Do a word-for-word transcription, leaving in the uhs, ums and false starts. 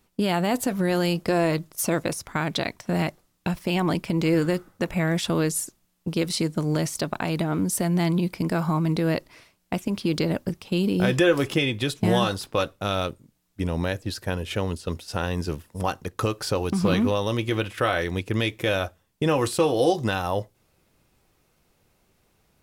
Yeah, that's a really good service project that a family can do. The, the parish always gives you the list of items, and then you can go home and do it. I think you did it with Katie. I did it with Katie just yeah. once, but, uh, you know, Matthew's kind of showing some signs of wanting to cook, so it's mm-hmm. like, well, let me give it a try. And we can make, uh, you know, we're so old now.